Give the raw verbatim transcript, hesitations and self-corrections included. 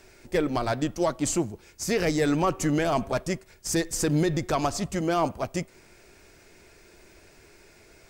quelle maladie, toi qui souffres, si réellement tu mets en pratique ces, ces médicaments, si tu mets en pratique